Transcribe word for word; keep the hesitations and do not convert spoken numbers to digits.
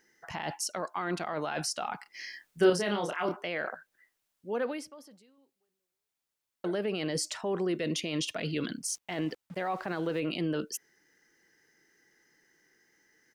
pets or aren't our livestock, those animals out there. What are we supposed to do when the world we're living in has totally been changed by humans, and they're all kind of living in the